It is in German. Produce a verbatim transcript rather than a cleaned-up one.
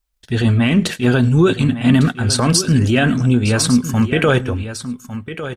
Experiment wäre nur in einem ansonsten leeren Universum von Bedeutung.